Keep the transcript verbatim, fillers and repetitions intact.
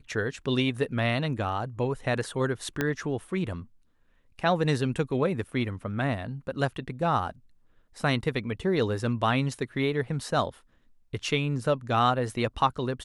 Church believed that man and God both had a sort of spiritual freedom. Calvinism took away the freedom from man, but left it to God. Scientific materialism binds the Creator himself. It chains up God as the apocalypse